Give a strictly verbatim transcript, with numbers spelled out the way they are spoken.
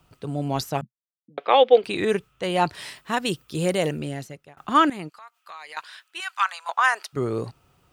muun muassa kaupunkiyrttejä, hävikkihedelmiä sekä hanhenkakkaa ja pienpanimo Ant Brew